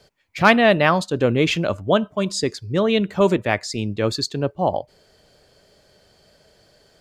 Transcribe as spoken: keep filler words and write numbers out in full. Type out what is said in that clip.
China announced a donation of one point six million COVID vaccine doses to Nepal.